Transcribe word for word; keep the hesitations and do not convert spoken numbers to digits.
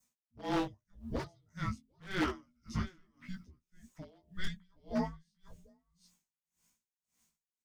Well, it wasn't his band, is it? People thought maybe honestly it was.